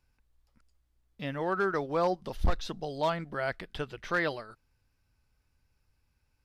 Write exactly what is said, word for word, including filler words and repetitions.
In order to weld the flexible line bracket to the trailer,